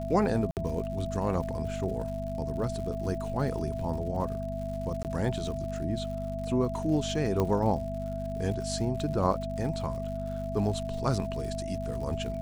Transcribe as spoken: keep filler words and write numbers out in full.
One end of the boat was drawn up on the shore, while the rest of it lay quietly upon the water, but the branches of the trees threw a cool shade over all, and it seemed to Dot and Tot the most pleasant place to eat their luncheon.